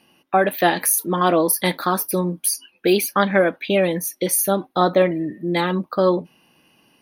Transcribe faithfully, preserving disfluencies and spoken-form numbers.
Artifacts, models, and costumes based on her appearance is some other Namco.